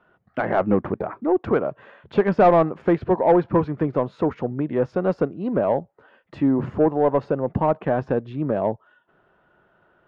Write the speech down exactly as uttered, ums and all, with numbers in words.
I have no Twitter. No Twitter. Check us out on Facebook. Always posting things on social media. Send us an email to for the love of cinema podcast at gmail